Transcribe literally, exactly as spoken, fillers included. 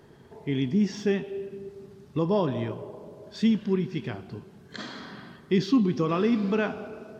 Egli disse: lo voglio, sii purificato. E subito la lebbra